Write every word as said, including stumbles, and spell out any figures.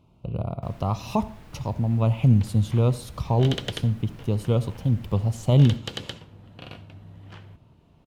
at det er hardt, at man må være hensynsløs, kald og samvittighetsløs og tenke på seg selv.